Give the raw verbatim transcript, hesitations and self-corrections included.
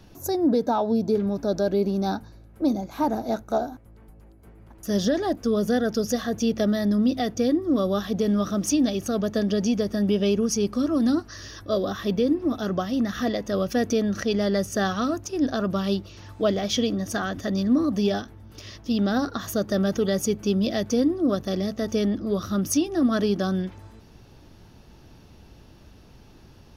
بتعويض المتضررين من الحرائق. سجلت وزارة الصحة ثمانمائة وواحد وخمسين إصابة جديدة بفيروس كورونا وواحد وأربعين حالة وفاة خلال الساعات الأربع والعشرين ساعة الماضية، فيما أحصى تماثل ستمائة وثلاثة وخمسين مريضا.